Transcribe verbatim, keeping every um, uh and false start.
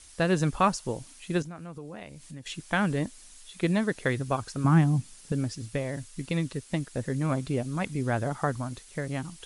That is impossible. She does not know the way, and if she found it, she could never carry the box a mile, said Missus Bear, beginning to think that her new idea might be rather a hard one to carry out.